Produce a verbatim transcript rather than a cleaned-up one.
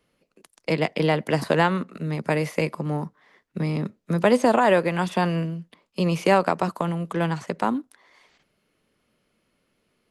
El, el alprazolam me parece como, me, me parece raro que no hayan iniciado capaz con un clonazepam.